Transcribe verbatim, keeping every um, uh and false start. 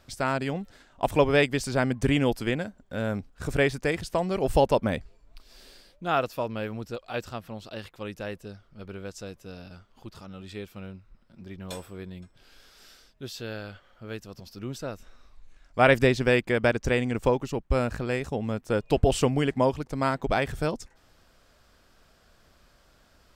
stadion. Afgelopen week wisten zij met drie nul te winnen. Uh, gevreesde tegenstander of valt dat mee? Nou, dat valt mee. We moeten uitgaan van onze eigen kwaliteiten. We hebben de wedstrijd uh, goed geanalyseerd van hun. Een drie nul overwinning. Dus uh, we weten wat ons te doen staat. Waar heeft deze week uh, bij de trainingen de focus op uh, gelegen om het uh, Topos zo moeilijk mogelijk te maken op eigen veld?